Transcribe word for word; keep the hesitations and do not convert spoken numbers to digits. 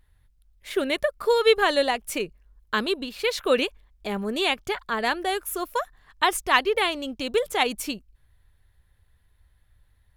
শুনে তো খুবই ভালো লাগছে! আমি বিশেষ করে এমনই একটা আরামদায়ক সোফা আর স্টাডি ডাইনিং টেবিল চাইছি।